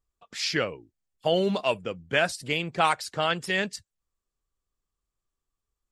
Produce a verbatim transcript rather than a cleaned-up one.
Show, home of the best Gamecocks content.